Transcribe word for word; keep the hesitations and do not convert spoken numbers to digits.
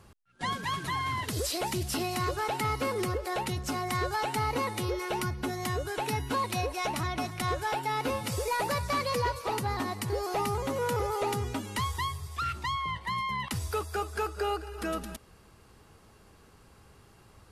पीछे पीछे आवता रे मोटो के चलावता रे बिना मतलब के करे जा धड़कावता रे लगता रे लफवा तू कुक कुक कुक